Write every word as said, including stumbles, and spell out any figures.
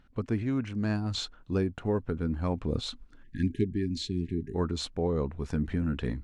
but the huge mass lay torpid and helpless, and could be insulted or despoiled with impunity.